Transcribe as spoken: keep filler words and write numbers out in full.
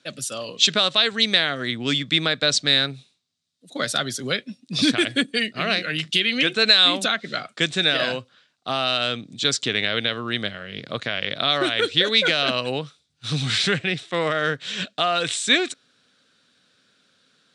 episode. Chappelle, if I remarry, will you be my best man? Of course, obviously. What? Okay. All right. Are you kidding me? Good to know. What are you talking about? Good to know. Yeah. Um, just kidding. I would never remarry. Okay. All right. Here we go. We're ready for uh, Suits.